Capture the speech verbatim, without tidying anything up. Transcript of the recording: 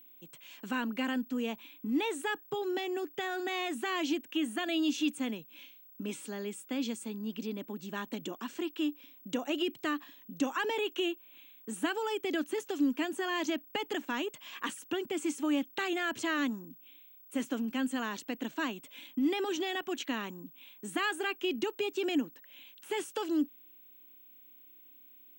vám garantuje nezapomenutelné zážitky za nejnižší ceny. Mysleli jste, že se nikdy nepodíváte do Afriky, do Egypta, do Ameriky? Zavolejte do cestovní kanceláře Petr Fajt a splňte si svoje tajná přání. Cestovní kancelář Petr Fajt, nemožné na počkání, zázraky do pěti minut. Cestovní